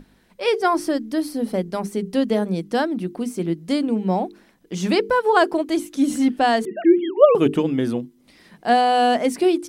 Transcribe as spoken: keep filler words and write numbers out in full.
Et dans ce, de ce fait, dans ces deux derniers tomes, du coup, c'est le dénouement. Je vais pas vous raconter ce qui s'y passe. Retourne maison. Euh, est-ce que